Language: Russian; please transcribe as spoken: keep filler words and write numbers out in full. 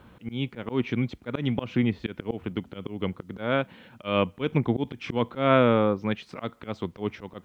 они, короче, ну, типа, когда они в машине сидят, рофлят друг над другом, когда э, Бэтмен какого-то чувака, значит, а как раз вот того чувака,